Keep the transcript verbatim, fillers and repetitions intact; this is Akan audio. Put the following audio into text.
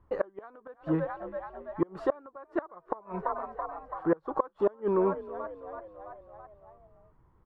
awia no bepie yemhye no beti aba fam fresu kotua nwunu